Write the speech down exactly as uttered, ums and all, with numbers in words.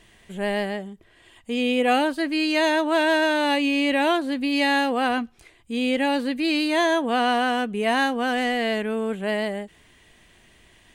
I rozwijała, i rozwijała, i rozwijała białe róże.